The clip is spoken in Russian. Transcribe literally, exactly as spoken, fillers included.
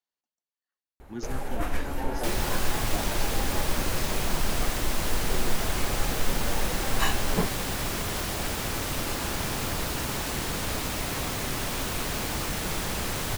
Мы знакомы.